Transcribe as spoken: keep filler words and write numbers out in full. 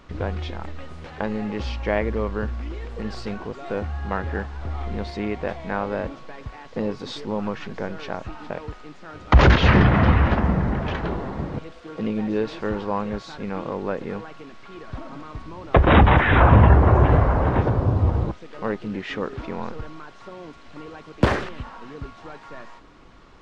gunshot, and then just drag it over in sync with the marker, and you'll see that now that it has a slow motion gunshot effect. And you can do this for as long as, you know, it'll let you. Or you can do short if you want.